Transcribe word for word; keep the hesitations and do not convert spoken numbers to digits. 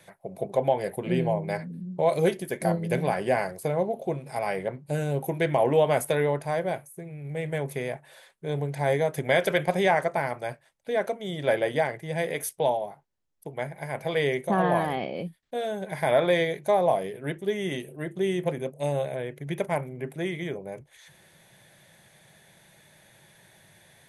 ผมผมก็มองอย่างคุณอืลี่มองนะเพมราะว่าเฮ้ยกิจกรรมมีตั้งหลายอืมอย่างแสดงว่าพวกคุณอะไรกันเออคุณไปเหมารวมอะสเตอริโอไทป์อะซึ่งไม่ไม่โอเคอะเออเมืองไทยก็ถึงแม้จะเป็นพัทยาก็ตามนะพัทยาก็มีหลาย ๆ อย่างที่ให้ explore อะถูกไหมอาหารทะเลก็ใชอร่อย่เอออาหารทะเลก็อร่อยริปลี่ริปลี่ผลิตเออไอพิพิธภัณฑ์ริปลี่ก็อยู่ตรงนั้น